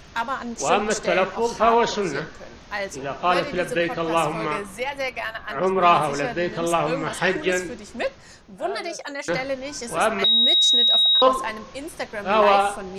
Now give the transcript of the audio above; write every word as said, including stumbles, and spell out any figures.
aber an bestimmten Stellen auch harmonisieren können. Also, hör dir diese Podcast-Folge sehr, sehr gerne an. Ich bin sicher, du nimmst irgendwas Cooles für dich mit. Wundere dich an der Stelle nicht, es ist ein Mitschnitt auf, aus einem Instagram-Live von mir.